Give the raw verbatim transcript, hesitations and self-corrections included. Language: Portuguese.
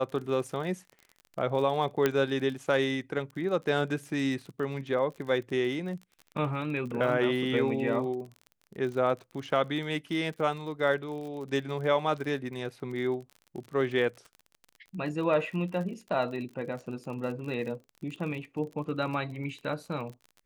atualizações. Vai rolar um acordo ali dele sair tranquilo, até antes desse Super Mundial que vai ter aí, né? Aham, uhum, meu Deus, aí Super o... Mundial. Exato, pro Xabi meio que entrar no lugar do... dele no Real Madrid ali, né? Assumir o, o projeto. Mas eu acho muito arriscado ele pegar a seleção brasileira, justamente por conta da má administração.